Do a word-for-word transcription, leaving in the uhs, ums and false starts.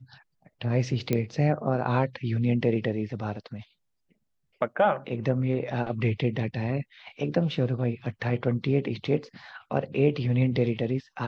अट्ठाईस स्टेट्स है और आठ यूनियन टेरिटरीज है भारत में. पक्का? एकदम ये अपडेटेड डाटा है. एकदम श्योर भाई. अट्ठाईस ट्वेंटी एट स्टेट्स और एट यूनियन टेरिटरीज